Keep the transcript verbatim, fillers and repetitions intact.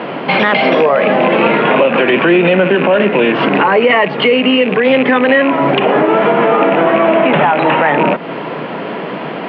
Not to worry. eleven thirty-three, name of your party, please. Uh, yeah, it's J D and Brian coming in. Two thousand friends.